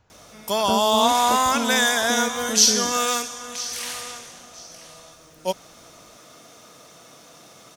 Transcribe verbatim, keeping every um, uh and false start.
قالب شد